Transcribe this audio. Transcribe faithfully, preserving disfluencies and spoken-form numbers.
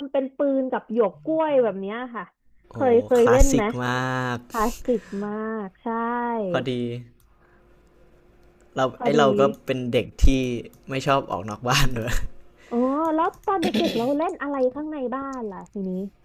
มันเป็นปืนกับหยวกกล้วยแบบเนี้ยค่ะ โอ้เคยเคยคลาสเล่นสิไหมกมากคลาสสิกมากใช่พอดีเราพอไอเราดีก็เป็นเด็กที่ไม่ชอบออกนอกบ้านด้วย อ๋อแล้วตอนเด็กๆเราเล่นอะไรข้างในบ้านล่ะทีนี้